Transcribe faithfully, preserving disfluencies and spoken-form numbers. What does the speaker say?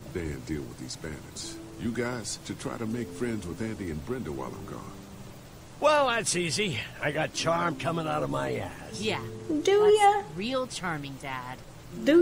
and deal with these bandits. You guys should try to make friends with Andy and Brenda while I'm gone. Well, that's easy. I got charm coming out of my ass. Yeah. Do ya? Real charming, Dad. Do